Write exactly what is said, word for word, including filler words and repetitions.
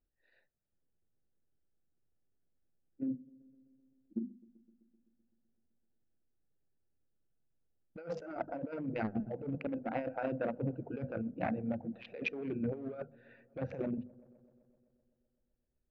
لا بس انا انا بقى يعني الموضوع مكمل معايا لحد انا فتره الكليه، كان يعني ما كنتش لاقي شغل اللي هو مثلا